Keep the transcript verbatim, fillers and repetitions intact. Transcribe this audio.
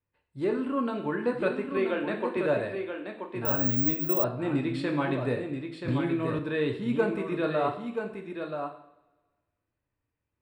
ಎಲ್ಲರೂ ನಂಗೆ ಒಳ್ಳೆ ಪ್ರತಿಕ್ರಿಯೆಗಳನ್ನೇ ಕೊಟ್ಟಿದ್ದಾರೆ. ನಾನು ನಿಮ್ಮಿಂದಲೂ ಅದನ್ನೇ ನಿರೀಕ್ಷೆ ಮಾಡಿದ್ದೆ. ನಿರೀಕ್ಷೆ ಮಾಡಿ ನೋಡಿದ್ರೆ ಹೀಗಂತಿದ್ದೀರಲ್ಲ ಹೀಗಂತಿದ್ದೀರಲ್ಲ